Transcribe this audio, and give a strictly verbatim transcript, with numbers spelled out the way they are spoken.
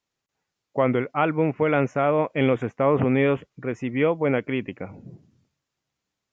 Cuando el álbum fue lanzado en los Estados Unidos, recibió buena crítica.